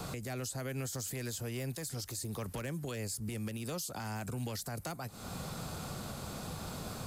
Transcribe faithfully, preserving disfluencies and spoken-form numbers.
Eh, ya lo saben nuestros fieles oyentes, los que se incorporen, pues bienvenidos a Rumbo Startup.